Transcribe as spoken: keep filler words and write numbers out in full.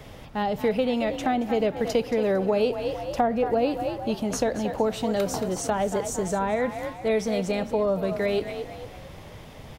Uh, if you're hitting or trying to hit a particular weight, target weight, you can certainly portion those to the size that's desired. There's an example of a great